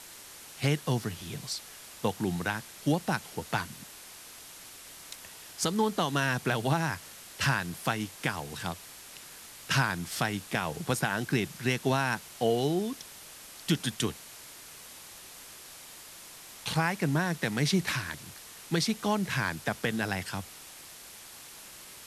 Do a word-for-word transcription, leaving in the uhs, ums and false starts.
head over heels ตกหลุมรักหัวปักหัวปั่นสำนวนต่อมาแปลว่าถ่านไฟเก่าครับถ่านไฟเก่าภาษาอังกฤษเรียกว่า old จุดๆคล้ายกันมากแต่ไม่ใช่ถ่านไม่ใช่ก้อนถ่านแต่เป็นอะไรครับ